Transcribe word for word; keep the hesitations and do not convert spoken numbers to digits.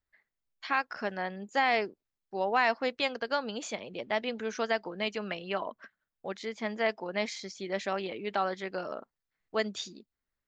它可能在国外会变得更明显一点，但并不是说在国内就没有。我之前在国内实习的时候也遇到了这个问题。